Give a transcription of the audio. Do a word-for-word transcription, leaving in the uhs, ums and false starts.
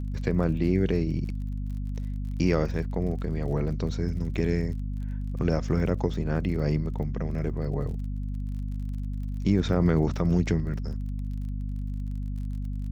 esté más libre y, y a veces como que mi abuela entonces no quiere, no le da flojera cocinar y ahí me compra una arepa de huevo. Y o sea, me gusta mucho en verdad.